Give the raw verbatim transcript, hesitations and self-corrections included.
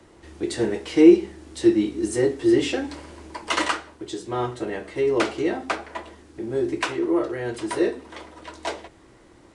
We turn the key to the Z position, which is marked on our key lock here. We move the key right round to Z.